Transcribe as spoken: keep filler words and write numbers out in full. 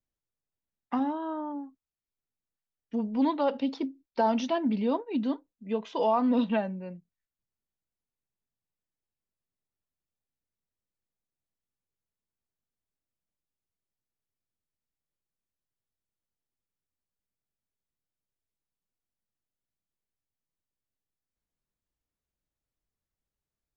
Aa, bu, bunu da peki daha önceden biliyor muydun? Yoksa o an mı öğrendin?